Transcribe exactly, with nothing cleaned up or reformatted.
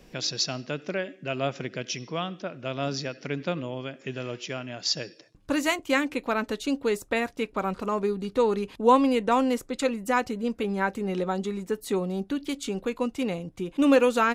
sessantatré, dall'Africa cinquanta, dall'Asia trentanove e dall'Oceania sette. Presenti anche quarantacinque esperti e quarantanove uditori, uomini e donne specializzati ed impegnati nell'evangelizzazione in tutti e cinque i continenti. Numerosa